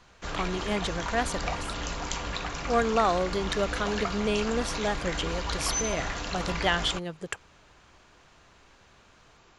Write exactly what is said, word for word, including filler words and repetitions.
on the edge of a precipice, or lulled into a kind of nameless lethargy of despair by the dashing of the